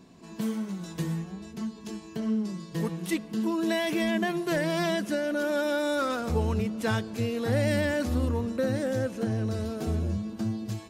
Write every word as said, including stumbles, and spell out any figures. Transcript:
உச்சிக்குள்ள கிடந்த சனா போனி சாக்கில சுருண்ட சனா